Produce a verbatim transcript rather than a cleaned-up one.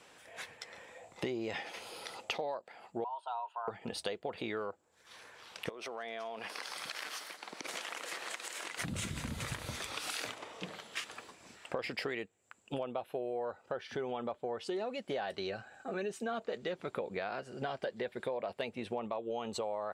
The tarp rolls over and it's stapled here, goes around. Pressure treated one by four, pressure treated one by four. So y'all get the idea. I mean, it's not that difficult, guys. It's not that difficult. I think these one by ones are